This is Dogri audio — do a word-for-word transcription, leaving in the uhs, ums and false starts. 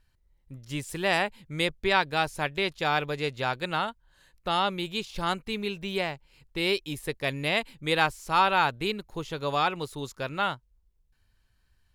जिसलै में भ्यागा साड्डे चार बजे जागना आं तां मिगी शांति मिलदी ऐ ते इस कन्नै मेरा सारा दिन खुशगवार मसूस करनां।